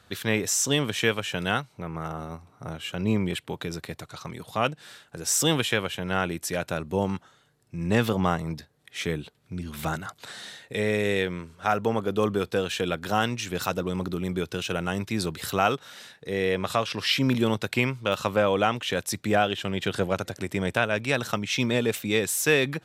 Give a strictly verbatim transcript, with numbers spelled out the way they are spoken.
לפני עשרים ושבע שנה, גם השנים יש פה כאיזה קטע ככה מיוחד, אז עשרים ושבע שנה ליציאת האלבום Nevermind של נירוונה. האלבום הגדול ביותר של הגרנג' ואחד האלבומים הגדולים ביותר של הניינטיז או בכלל. מחר שלושים מיליון עותקים ברחבי העולם, כשהציפייה הראשונית של חברת התקליטים הייתה להגיע ל-חמישים אלף יהיה הישג.